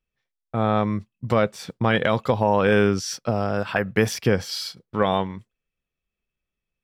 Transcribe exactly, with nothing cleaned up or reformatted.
Um, but my alcohol is uh, hibiscus rum.